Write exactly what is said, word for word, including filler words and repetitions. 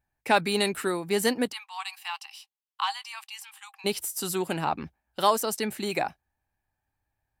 Kabinencrew, wir sind mit dem Boarding fertig. Alle, die auf diesem Flug nichts zu suchen haben. Raus aus dem Flieger.